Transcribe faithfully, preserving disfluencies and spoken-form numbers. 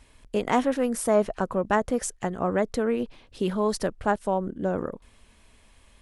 In everything save acrobatics and oratory, he holds the platform laurel.